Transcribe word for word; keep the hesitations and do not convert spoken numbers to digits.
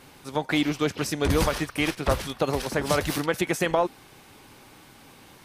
Vão cair os dois para cima dele, vai ter de cair, portanto o Turtle consegue levar aqui o primeiro, fica sem bala.